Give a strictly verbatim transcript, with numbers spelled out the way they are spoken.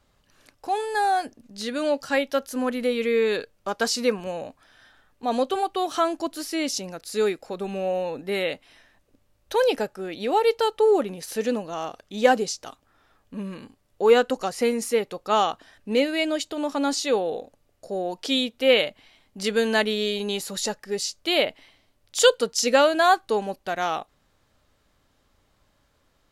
こんな自分を変えたつもりでいる私でも、まあもともと反骨精神が強い子供で、とにかく言われた通りにするのが嫌でした。うん。親とか先生とか目上の人の話をこう聞いて、自分なりに咀嚼して、ちょっと違うなと思ったら、